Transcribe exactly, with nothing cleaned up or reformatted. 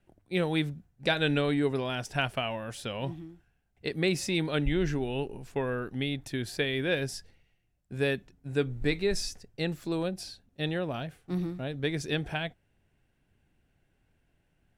you know, we've gotten to know you over the last half hour or so. Mm-hmm. It may seem unusual for me to say this, that the biggest influence in your life, mm-hmm. right, biggest impact